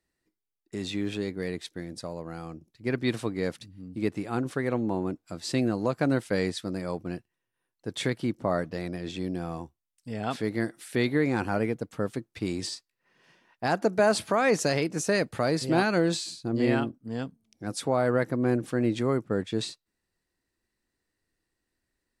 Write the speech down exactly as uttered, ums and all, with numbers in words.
is usually a great experience all around. To get a beautiful gift, mm-hmm. you get the unforgettable moment of seeing the look on their face when they open it. The tricky part, Dana, as you know, yeah, figure, figuring out how to get the perfect piece at the best price. I hate to say it, price yeah. matters. I mean, yeah, yeah. that's why I recommend for any jewelry purchase,